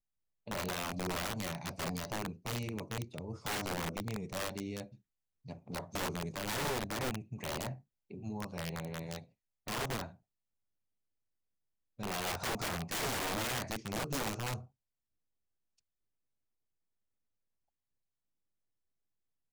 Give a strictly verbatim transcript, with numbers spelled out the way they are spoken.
Cái này là vừa ở nhà ở tại nhà tôi một cái một cái chỗ kho dừa, kiểu như người ta đi nhập nhập dừa người ta lấy lấy cũng rẻ, kiểu mua về nấu mà, nên là không cần cái dừa nha, chỉ cần nước dừa thôi.